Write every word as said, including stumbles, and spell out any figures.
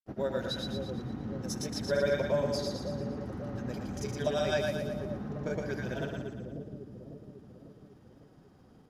Workers, this takes your regular bones, and they can take your life quicker than